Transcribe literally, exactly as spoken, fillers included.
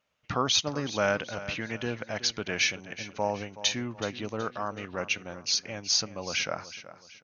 Personally led a punitive expedition involving two regular army regiments and some militia.